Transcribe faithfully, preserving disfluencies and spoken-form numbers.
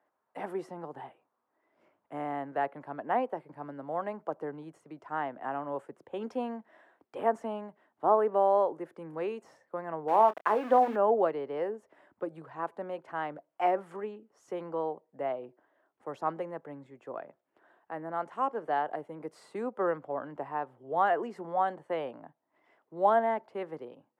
every single day. And that can come at night, that can come in the morning, but there needs to be time. I don't know if it's painting, dancing, volleyball, lifting weights, going on a walk. I don't know what it is, but you have to make time every single day for something that brings you joy. And then on top of that, I think it's super important to have one, at least one thing, one activity